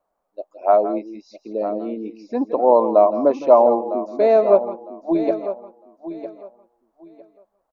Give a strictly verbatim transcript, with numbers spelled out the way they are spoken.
Leqhawi tiseklanin i ggtent ɣur-neɣ, maca ur tufiḍ bu yiqeffa.